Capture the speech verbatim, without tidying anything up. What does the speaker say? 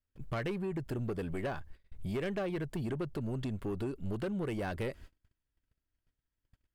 படைவீடு திரும்புதல் விழா இரண்டாயிரத்து இருபத்து மூன்றின் போது முதன்முறையாக